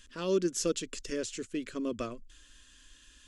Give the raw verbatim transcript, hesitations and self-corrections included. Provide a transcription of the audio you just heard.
How did such a catastrophe come about?